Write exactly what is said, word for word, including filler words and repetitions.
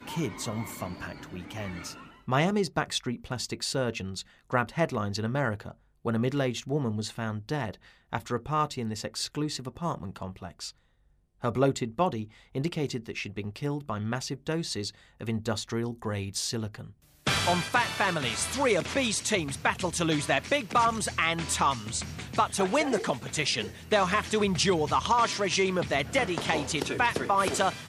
kids on fun-packed weekends. Miami's backstreet plastic surgeons grabbed headlines in America when a middle-aged woman was found dead after a party in this exclusive apartment complex. Her bloated body indicated that she'd been killed by massive doses of industrial-grade silicon. On Fat Families, three obese teams battle to lose their big bums and tums. But to win the competition, they'll have to endure the harsh regime of their dedicated Two, fat three, fighter,